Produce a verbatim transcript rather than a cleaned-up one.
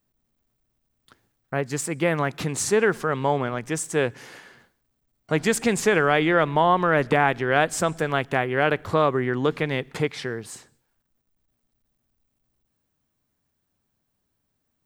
Right? Just again, like consider for a moment, like just to, like just consider, right? You're a mom or a dad, you're at something like that, you're at a club or you're looking at pictures.